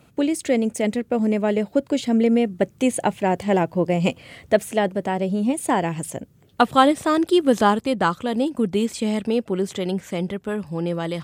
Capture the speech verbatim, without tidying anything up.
Police training centre पर होने वाले खुदकुश हमले में बत्तीस अफराद हलाक हो गए हैं। तफसीलात बता रही हैं सारा हसन। अफगानिस्तान की वजारत दाखिला ने गुर्दीज शहर में पुलिस ट्रेनिंग सेंटर पर होने वाले